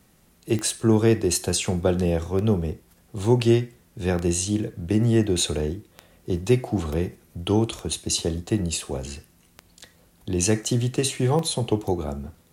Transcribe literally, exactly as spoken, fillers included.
explorer des stations balnéaires renommées, voguer vers des îles baignées de soleil et découvrez d'autres spécialités niçoises. Les activités suivantes sont au programme.